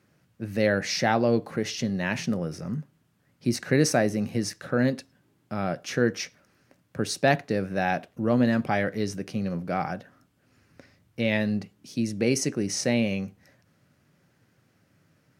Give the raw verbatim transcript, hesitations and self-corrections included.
their shallow Christian nationalism. He's criticizing his current uh, church perspective that Roman Empire is the kingdom of God. And he's basically saying